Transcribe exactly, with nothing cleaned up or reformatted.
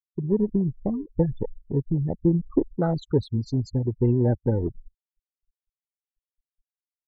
It would have been far better if he had been cooked last Christmas instead of being left over.